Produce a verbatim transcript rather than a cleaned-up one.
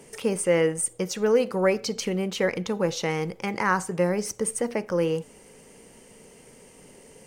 cases, it's really great to tune into your intuition and ask very specifically,